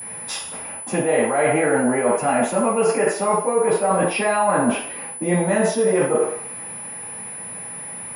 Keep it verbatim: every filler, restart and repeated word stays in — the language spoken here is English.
today, right here in real time. Some of us get so focused on the challenge, the immensity of the